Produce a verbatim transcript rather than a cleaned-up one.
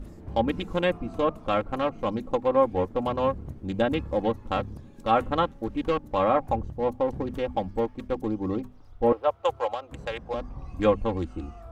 সমিতিখনে পিছত কাৰখানাৰ শ্ৰমিকসকলৰ বৰ্তমানৰ নিদানিক অৱস্থাক কাৰখানাত অতীতত পাৰাৰ সংস্পৰ্শৰ সৈতে সম্পৰ্কিত কৰিবলৈ পৰ্যাপ্ত প্ৰমাণ বিচাৰি পোৱাত ব্যৰ্থ হৈছিল।